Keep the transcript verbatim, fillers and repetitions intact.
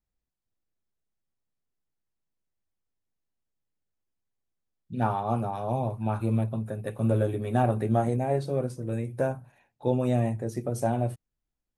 No, no, más bien me contenté cuando lo eliminaron. ¿Te imaginas eso, barcelonistas? ¿Cómo iban a estar si pasaban la